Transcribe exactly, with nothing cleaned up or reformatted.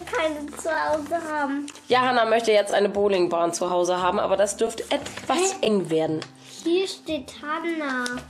keine zu Hause haben. Ja, Hannah möchte jetzt eine Bowlingbahn zu Hause haben, aber das dürfte etwas Hä? eng werden. Hier steht Hannah.